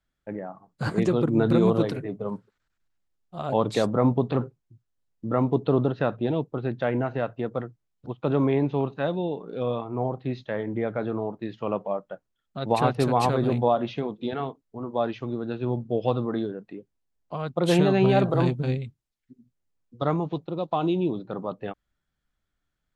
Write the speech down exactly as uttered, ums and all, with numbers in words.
गया। एक अच्छा, और ब्र- नदी और रह गई ब्रह्मपुत्र। थी, ब्रह्म। और क्या, अच्छा। ब्रह्मपुत्र। ब्रह्मपुत्र उधर से आती है ना, ऊपर से चाइना से आती है, पर उसका जो मेन सोर्स है वो नॉर्थ ईस्ट है, इंडिया का जो नॉर्थ ईस्ट वाला पार्ट है। अच्छा वहां से अच्छा वहां अच्छा पे जो भाई। बारिशें होती है ना, उन बारिशों की वजह से वो बहुत बड़ी हो जाती है। पर कहीं ना अच्छा कहीं यार, भाई भाई ब्रह्म भाई। ब्रह्मपुत्र का पानी नहीं यूज कर पाते हम।